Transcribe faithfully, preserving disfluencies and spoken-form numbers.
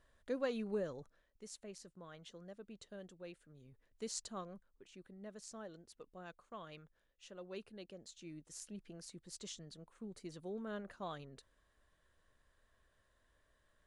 Go where you will, this face of mine shall never be turned away from you. This tongue, which you can never silence but by a crime, shall awaken against you the sleeping superstitions and cruelties of all mankind.